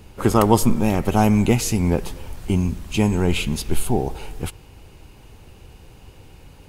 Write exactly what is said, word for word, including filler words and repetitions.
Because I wasn't there, but I'm guessing that in generations before, if